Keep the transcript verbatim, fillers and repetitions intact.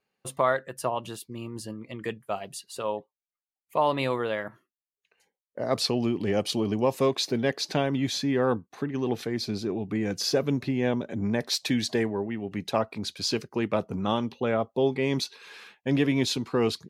most part, it's all just memes and, and good vibes. So follow me over there. Absolutely. Absolutely. Well, folks, the next time you see our pretty little faces, it will be at seven p.m. next Tuesday, where we will be talking specifically about the non-playoff bowl games and giving you some pros